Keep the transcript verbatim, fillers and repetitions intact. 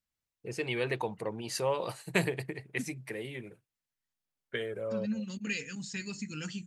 Ese nivel de compromiso es increíble. Eso Pero tiene un nombre, es un sesgo psicológico.